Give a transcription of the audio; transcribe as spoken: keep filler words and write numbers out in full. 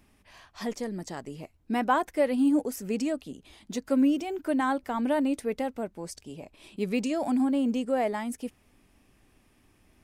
हलचल मचा दी है। मैं बात कर रही हूँ उस वीडियो की जो कॉमेडियन कुणाल कामरा ने ट्विटर पर पोस्ट की है। ये वीडियो उन्होंने इंडिगो एयरलाइंस की